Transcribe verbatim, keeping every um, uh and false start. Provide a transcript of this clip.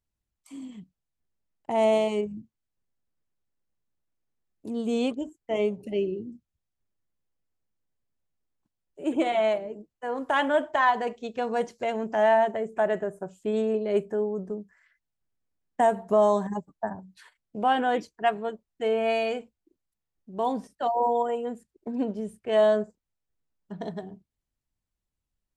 É, ligo sempre. É, então tá anotado aqui que eu vou te perguntar da história da sua filha e tudo. Tá bom, Rafa. Boa noite para você. Bons sonhos. Descanso.